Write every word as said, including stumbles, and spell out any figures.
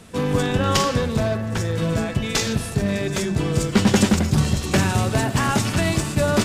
Went on and left me like you said you would. Now that I think of